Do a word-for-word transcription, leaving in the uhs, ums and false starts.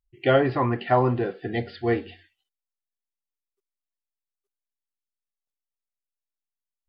It goes on the calendar for next week.